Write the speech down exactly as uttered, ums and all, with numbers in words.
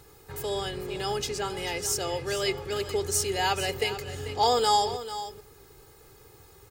And, you know, when she's on the ice. So really, really cool to see that. But I think all in all,